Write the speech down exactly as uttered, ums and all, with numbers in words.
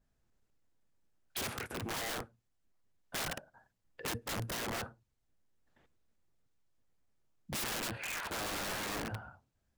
شفرة المية، الدبابة، بيعرف